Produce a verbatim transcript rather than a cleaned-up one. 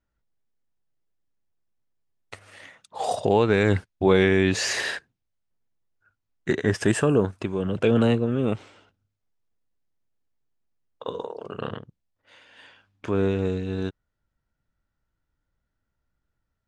Joder, pues e- estoy solo, tipo, no tengo nadie conmigo. Oh, no. Pues